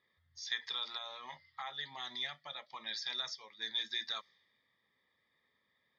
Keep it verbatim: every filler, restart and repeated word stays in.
se trasladó a Alemania para ponerse a las órdenes de Daud.